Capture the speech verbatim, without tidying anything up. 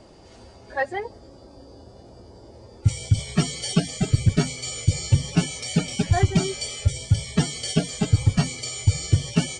Cousin?